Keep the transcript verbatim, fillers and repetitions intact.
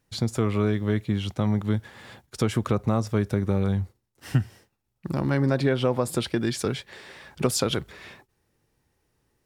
Właśnie z tego, że jakby jakiś, że tam jakby ktoś ukradł nazwę i tak dalej. No, miejmy nadzieję, że o was też kiedyś coś rozszerzy.